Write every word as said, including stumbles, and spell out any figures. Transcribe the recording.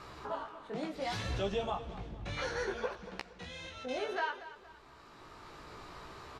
什么意思呀？交接嘛。什么意思啊？